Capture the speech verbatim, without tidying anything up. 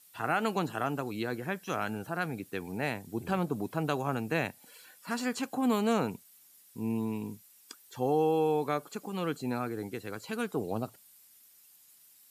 잘하는 건 잘한다고 이야기할 줄 아는 사람이기 때문에 못하면 또 못한다고 하는데 사실 책 코너는 음, 저가 책 코너를 진행하게 된 게 제가 책을 좀 워낙